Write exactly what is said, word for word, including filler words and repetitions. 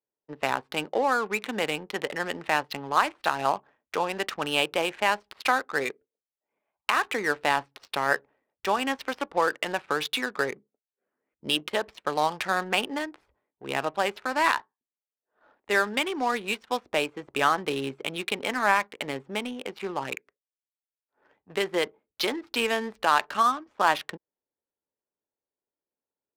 fasting or recommitting to the intermittent fasting lifestyle, join the twenty-eight day Fast Start group. After your Fast Start, join us for support in the First Year group. Need tips for long-term maintenance? We have a place for that. There are many more useful spaces beyond these, and you can interact in as many as you like. Visit jen stevens dot com slash